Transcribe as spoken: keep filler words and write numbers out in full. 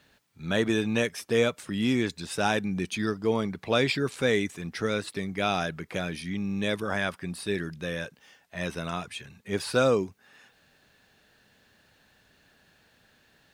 Maybe the next step for you is deciding that you're going to place your faith and trust in God because you never have considered that as an option. If so,